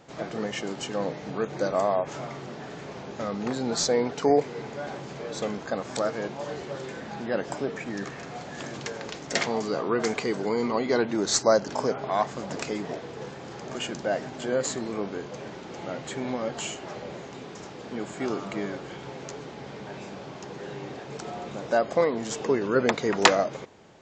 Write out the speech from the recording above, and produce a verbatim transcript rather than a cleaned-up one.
You have to make sure that you don't rip that off. Um, using the same tool, some kind of flathead, you got a clip here that holds that ribbon cable in. All you got to do is slide the clip off of the cable. Push it back just a little bit, not too much. You'll feel it give. At that point, you just pull your ribbon cable out.